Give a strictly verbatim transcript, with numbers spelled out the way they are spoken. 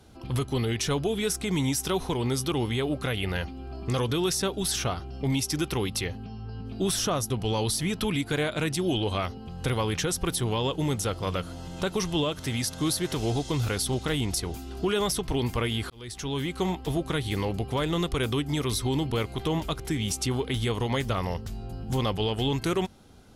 виконуюча обов'язки міністра охорони здоров'я України. Народилася у США, у місті Детройті. У США здобула освіту лікаря-радіолога. Тривалий час працювала у медзакладах. Також була активісткою Світового конгресу українців. Уляна Супрун переїхала із чоловіком в Україну буквально напередодні розгону Беркутом активістів Євромайдану. Вона була волонтером